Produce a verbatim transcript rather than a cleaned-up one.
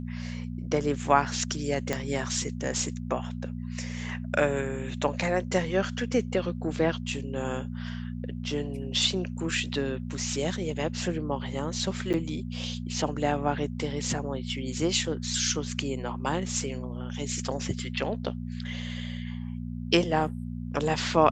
d'aller voir ce qu'il y a derrière cette, heu, cette porte. Heu, donc à l'intérieur, tout était recouvert d'une, heu, d'une fine couche de poussière. Il y avait absolument rien, sauf le lit. Il semblait avoir été récemment utilisé, chose chose qui est normale, c'est une résidence étudiante. Et là, la for